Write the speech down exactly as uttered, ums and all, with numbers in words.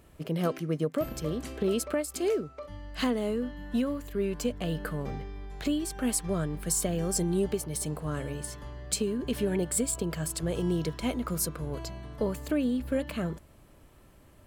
we can help you with your property, please press two. Hello, you're through to Acorn. Please press one for sales and new business inquiries, two if you're an existing customer in need of technical support, or three for account.